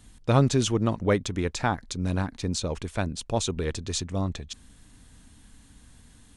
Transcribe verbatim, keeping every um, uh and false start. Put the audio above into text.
The hunters would not wait to be attacked and then act in self-defense, possibly at a disadvantage.